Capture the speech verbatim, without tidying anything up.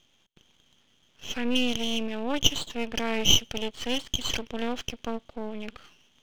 фамилия имя отчество играющий полицейский с рублевки полковник